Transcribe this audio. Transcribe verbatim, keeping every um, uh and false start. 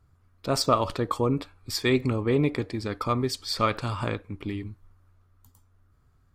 Das war auch der Grund, weswegen nur wenige dieser Kombis bis heute erhalten blieben.